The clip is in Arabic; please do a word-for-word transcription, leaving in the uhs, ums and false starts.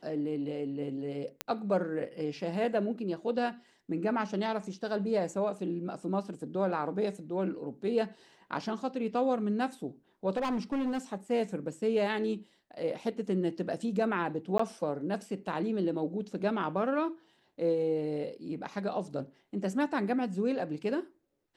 اكبر شهاده ممكن ياخدها من جامعه عشان يعرف يشتغل بيها، سواء في في مصر، في الدول العربيه، في الدول الاوروبيه، عشان خاطر يطور من نفسه. هو طبعا مش كل الناس هتسافر، بس هي يعني حته ان تبقى في جامعه بتوفر نفس التعليم اللي موجود في جامعه بره يبقى حاجه افضل. انت سمعت عن جامعه زويل قبل كده؟